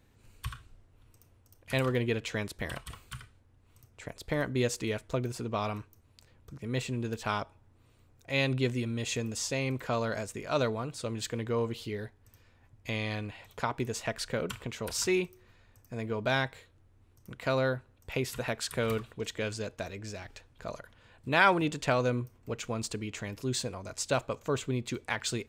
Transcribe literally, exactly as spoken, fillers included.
And we're going to get a transparent. Transparent B S D F, plug this at the bottom, plug the emission into the top, and give the emission the same color as the other one. So I'm just going to go over here and copy this hex code, Control C, and then go back and color, paste the hex code, which gives it that exact color. Now we need to tell them which ones to be translucent, all that stuff, but first we need to actually